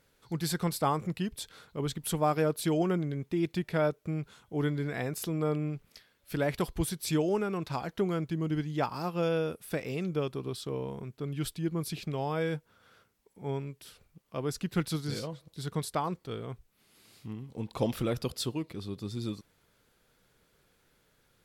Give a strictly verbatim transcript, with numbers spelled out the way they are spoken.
Und diese Konstanten gibt es, aber es gibt so Variationen in den Tätigkeiten oder in den einzelnen, vielleicht auch Positionen und Haltungen, die man über die Jahre verändert oder so. Und dann justiert man sich neu. Und, aber es gibt halt so dieses, ja. diese Konstante. Ja. Und kommt vielleicht auch zurück. Also das ist ja